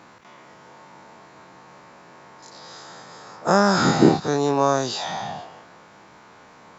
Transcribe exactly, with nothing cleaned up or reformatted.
ах принимай